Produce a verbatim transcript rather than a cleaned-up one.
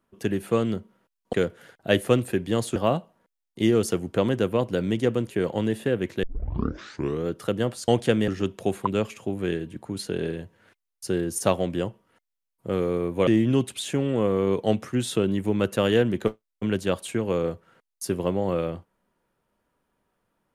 téléphone. Donc, euh, iPhone fait bien ce rat et euh, ça vous permet d'avoir de la méga bonne queue. En effet, avec la euh, très bien parce qu'en caméra, le jeu de profondeur, je trouve, et du coup, c'est, c'est ça rend bien. Euh, voilà. Et une autre option euh, en plus euh, niveau matériel, mais comme, comme l'a dit Arthur, euh, c'est vraiment euh,